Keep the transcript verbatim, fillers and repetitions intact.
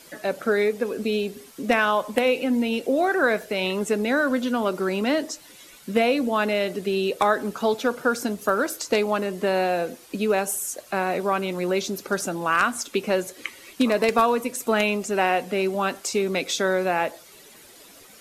approved. That would be now they in the order of things in their original agreement. They wanted the art and culture person first. They wanted the U S uh, Iranian relations person last because, you know, they've always explained that they want to make sure that